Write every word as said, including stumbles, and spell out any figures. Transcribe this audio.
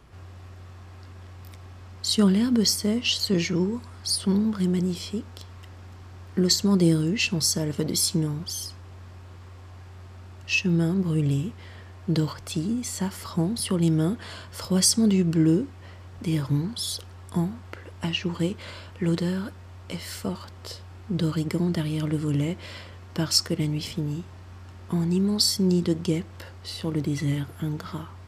Sur l'herbe sèche ce jour, son ombre est magnifique, l'ossement des ruches en salve de silence. Chemin brûlé, d'ortie, safran sur les mains, froissement du bleu, des ronces amples, ajourées, l'odeur est forte d'origan derrière le volet parce que la nuit finit, en immense nid de guêpes sur le désert ingrat.